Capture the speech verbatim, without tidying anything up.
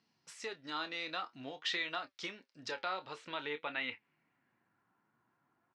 स्य ಜ್ಞಾನೇನ ಮೋಕ್ಷೇಣ ಕಿಂ ಜಟಾಭಸ್ಮಲೇಪನಯೇ.